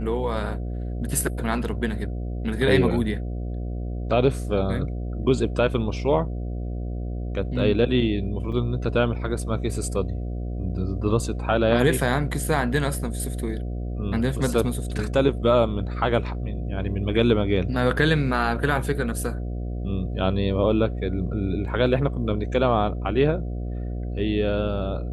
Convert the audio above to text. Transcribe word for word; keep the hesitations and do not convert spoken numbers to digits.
اللي هو بتسلك من عند ربنا كده، من غير اي ايوه. مجهود يعني. تعرف آه، فاهم. الجزء بتاعي في المشروع كانت امم. قايله لي المفروض ان انت تعمل حاجه اسمها كيس ستادي، دراسه حاله يعني. عارفها يا عم، قصه عندنا اصلا في السوفت وير. مم. عندنا في بس ماده اسمها سوفت وير. بتختلف بقى من حاجه لح... من يعني من مجال لمجال. ما بتكلم مع بتكلم على الفكره نفسها. مم. يعني بقول لك ال- ال- الحاجه اللي احنا كنا بنتكلم عن- عليها هي